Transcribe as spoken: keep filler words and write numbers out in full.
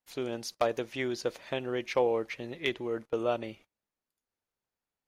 influenced by the views of Henry George and Edward Bellamy.